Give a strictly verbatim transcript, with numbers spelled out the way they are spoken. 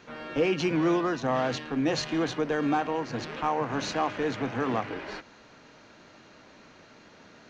Aging rulers are as promiscuous with their metals as power herself is with her lovers.